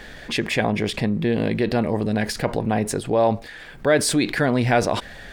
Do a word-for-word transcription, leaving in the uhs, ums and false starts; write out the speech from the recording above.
Chip challengers can do, uh, get done over the next couple of nights as well. Brad Sweet currently has a